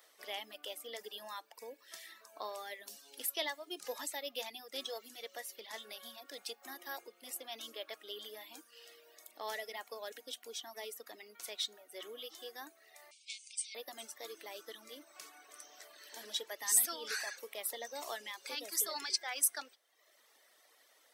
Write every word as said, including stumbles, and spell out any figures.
ग्रह मैं कैसी लग रही हूँ आपको। और इसके अलावा भी बहुत सारे गहने होते हैं जो अभी मेरे पास फिलहाल नहीं है, तो जितना था उतने से मैंने गेटअप ले लिया है। और अगर आपको और भी कुछ पूछना होगा इस तो कमेंट सेक्शन में ज़रूर लिखिएगा, सारे कमेंट्स का रिप्लाई करूँगी और मुझे बताना so, कि ये लुक आपको कैसा लगा और मैं आपको thank you so much guys.